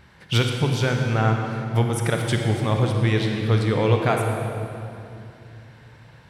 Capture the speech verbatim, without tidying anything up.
Rzecz podrzędna wobec Krawczyków, no choćby jeżeli chodzi o lokazję.